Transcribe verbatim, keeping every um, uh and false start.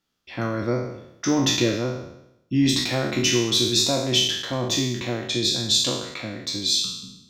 however, drawn together, used caricatures of established cartoon characters and stock characters.